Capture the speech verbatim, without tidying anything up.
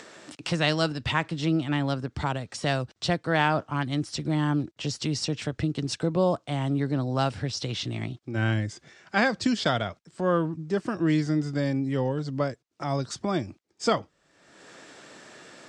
because I love the packaging and I love the product. So check her out on Instagram. Just do search for Pink and Scribble and you're going to love her stationery. Nice. I have two shout outs for different reasons than yours, but I'll explain. So